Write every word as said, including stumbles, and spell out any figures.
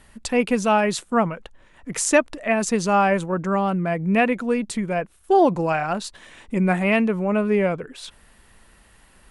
take his eyes from it, except as his eyes were drawn magnetically to that full glass in the hand of one of the others.